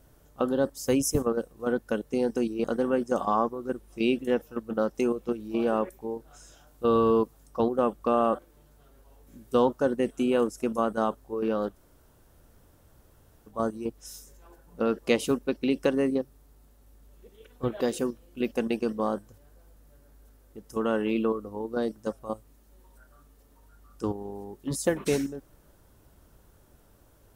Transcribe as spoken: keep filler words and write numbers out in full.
अगर आप सही से वर्क करते हैं तो ये, अदरवाइज आप अगर फेक रेफरल बनाते हो तो ये आपको अकाउंट आपका ब्लॉक कर देती है। उसके बाद आपको यहाँ बाद ये कैश आउट पे क्लिक कर दे दिया, और कैश आउट क्लिक करने के बाद ये थोड़ा रीलोड होगा एक दफ़ा, तो इंस्टेंट पेमेंट